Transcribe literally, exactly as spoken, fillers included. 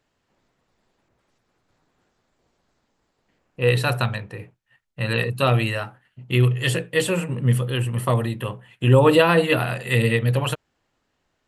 Exactamente, el- toda vida. Y eso, eso es mi, fa- es mi favorito. Y luego ya hay, eh, metemos